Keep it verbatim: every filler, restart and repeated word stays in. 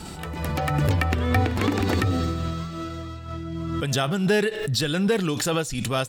ਪੰਜਾਬ ਅੰਦਰ ਜਲੰਧਰ ਲੋਕ ਸਭਾ ਸੀਟ ਵਾਸਤੇ